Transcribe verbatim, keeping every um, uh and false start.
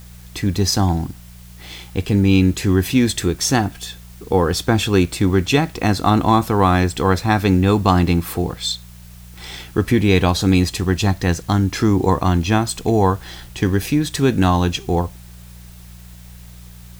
to disown. It can mean to refuse to accept, or especially to reject as unauthorized or as having no binding force. Repudiate also means to reject as untrue or unjust, or to refuse to acknowledge or